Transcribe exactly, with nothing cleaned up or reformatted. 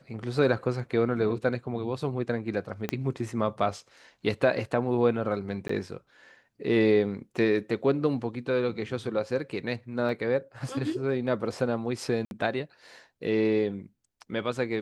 Incluso de las cosas que a uno le gustan es como que vos sos muy tranquila, transmitís muchísima paz. Y está, está muy bueno realmente eso. Eh, te, te cuento un poquito de lo que yo suelo hacer, que no es nada que ver. O sea, yo Ujú. soy una persona muy sedentaria. Eh, Me pasa que